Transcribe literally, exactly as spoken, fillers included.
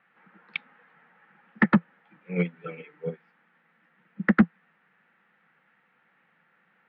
Muy young voice.